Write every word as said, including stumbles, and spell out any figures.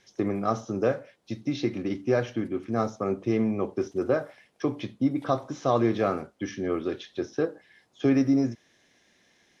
sisteminin aslında ciddi şekilde ihtiyaç duyduğu finansmanın temin noktasında da çok ciddi bir katkı sağlayacağını düşünüyoruz açıkçası. Söylediğiniz